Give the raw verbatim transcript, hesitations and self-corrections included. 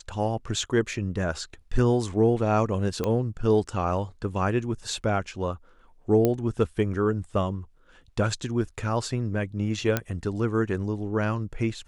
tall prescription desk, pills rolled out on its own pill tile, divided with a spatula, rolled with a finger and thumb, dusted with calcium magnesia and delivered in little round paste